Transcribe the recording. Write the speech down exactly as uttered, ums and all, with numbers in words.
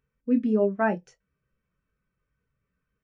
We be all right.